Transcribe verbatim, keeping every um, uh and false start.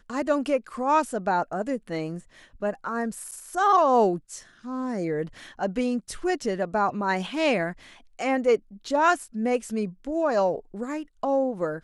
I don't get cross about other things, but I'm so tired of being twitted about my hair, and it just makes me boil right over